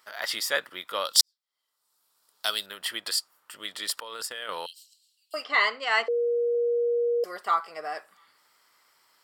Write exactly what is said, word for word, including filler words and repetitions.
as you said, we got. I mean, should we just should we do spoilers here, or we can? Yeah, I think we're talking about.